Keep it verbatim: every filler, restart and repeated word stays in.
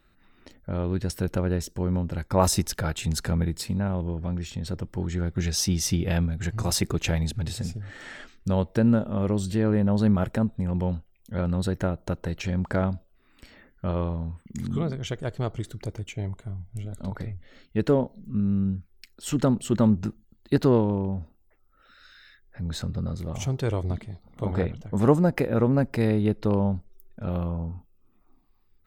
ľudia stretávať aj s pojmom teda klasická čínska medicína, alebo v angličtine sa to používa akože C C M, akože Classical Chinese Medicine. No ten rozdiel je naozaj markantný, lebo naozaj tá, tá té čé emka uh, však aký má prístup tá té čé emka? Okay. Je to um, sú tam, sú tam je to jak by som to nazval? V čom to je rovnaké? Okay. V rovnaké, rovnaké je to uh,